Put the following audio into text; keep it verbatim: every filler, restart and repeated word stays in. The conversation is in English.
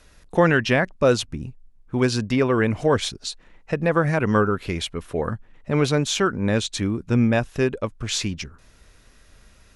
Coroner Jack Busby, who was a dealer in horses, had never had a murder case before and was uncertain as to the method of procedure.